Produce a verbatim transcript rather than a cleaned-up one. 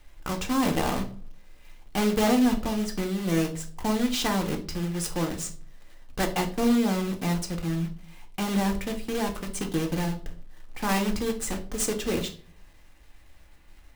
I'll try, though." And getting up on his weary legs, Corner shouted till he was hoarse. But Echo alone answered him, and after a few efforts he gave it up, trying to accept the situation